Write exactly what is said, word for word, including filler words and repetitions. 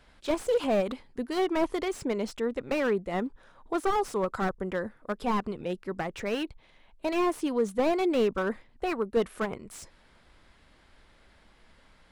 Jesse Head, the good Methodist minister that married them, was also a carpenter or cabinet maker by trade, and as he was then a neighbor, they were good friends.